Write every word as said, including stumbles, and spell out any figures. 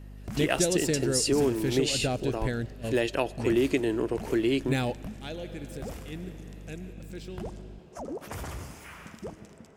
die erste Intention, mich oder vielleicht auch Kolleginnen oder Kollegen